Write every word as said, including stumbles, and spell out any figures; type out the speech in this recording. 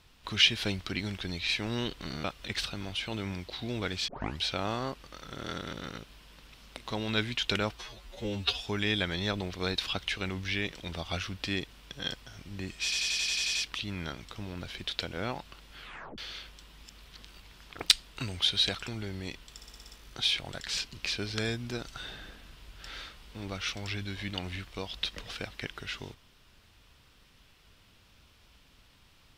cocher Find Polygon Connection, pas extrêmement sûr de mon coup, on va laisser comme ça. Euh, comme on a vu tout à l'heure, pour contrôler la manière dont va être fracturé l'objet, on va rajouter euh, des splines comme on a fait tout à l'heure. Donc ce cercle on le met sur l'axe X Z. On va changer de vue dans le viewport pour faire quelque chose.